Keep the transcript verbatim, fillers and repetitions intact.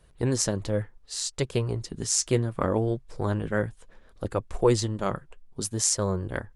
In the center, sticking into the skin of our old planet Earth like a poison dart, was the cylinder.